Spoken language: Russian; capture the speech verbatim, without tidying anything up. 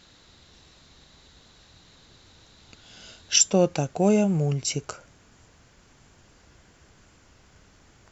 что такое мультик